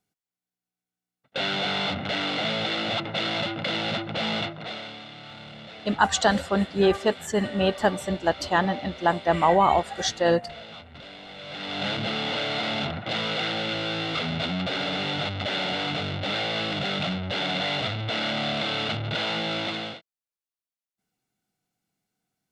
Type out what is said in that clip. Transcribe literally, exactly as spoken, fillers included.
Im Abstand von je vierzehn Metern sind Laternen entlang der Mauer aufgestellt.